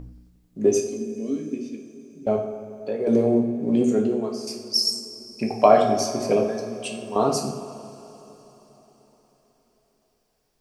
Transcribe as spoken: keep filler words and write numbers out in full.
desse tudo, já pega, lê um, um livro ali, umas cinco páginas, sei lá, dez minutinhos no máximo.